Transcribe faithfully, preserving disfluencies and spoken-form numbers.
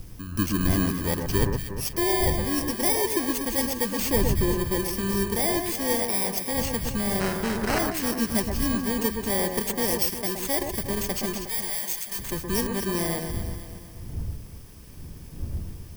Wyżynamy dworcze. Збираються дисказанські дешевки, собираются скоро, собственно, выбираются и каким будет предстоящий концерт, который совсем, вернее,